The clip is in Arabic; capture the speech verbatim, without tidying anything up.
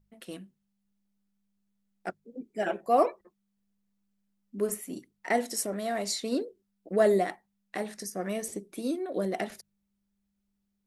كام؟ أقول كأرقام. بصي، ألف وتسعمية وعشرين ولا ألف وتسعمية وستين ولا ألف؟